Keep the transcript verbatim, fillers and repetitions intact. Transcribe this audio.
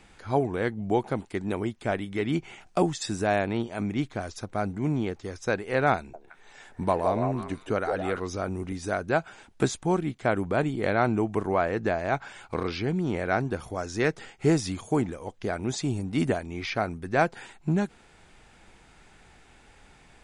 هەوڵێک بۆ کەمکردنەوەی کاریگەری ئەو سزایانەی ئەمریکا سەپاندوونیەتە سەر ئێران. بەڵام دکتۆر عەلی ڕەزا نووریزادە پسپۆڕی کاروباری ئێران لەو بڕوایەدایە ڕژێمی ئێران دەخوازێت هێزی خۆی لە ئۆقیانوسی هەندیدا نیشان بدات نەک